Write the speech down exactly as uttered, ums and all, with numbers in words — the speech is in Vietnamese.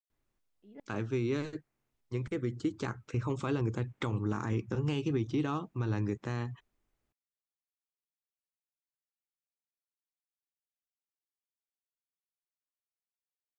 Ý là Tại vì á, những cái vị trí chặt thì không phải là người ta trồng lại ở ngay cái vị trí đó, mà là người ta